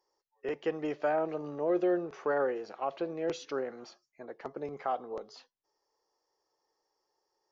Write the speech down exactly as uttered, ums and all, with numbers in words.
It can be found on the northern prairies, often near streams and accompanying cottonwoods.